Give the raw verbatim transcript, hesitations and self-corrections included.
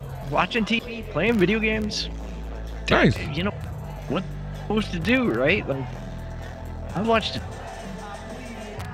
watching T V, playing video games. Nice. You know what I'm supposed to do, right? Like I watched